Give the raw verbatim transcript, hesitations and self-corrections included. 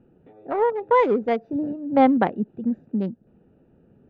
Oh, what is actually meant by eating snake?